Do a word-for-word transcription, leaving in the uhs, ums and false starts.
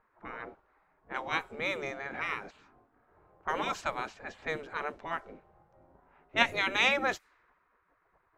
fine, and what meaning it has. For most of us, it seems unimportant. Yet your name is